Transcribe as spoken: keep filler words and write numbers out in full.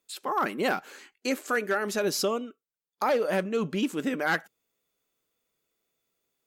It's fine, yeah. If Frank Grimes had a son, I have no beef with him acting.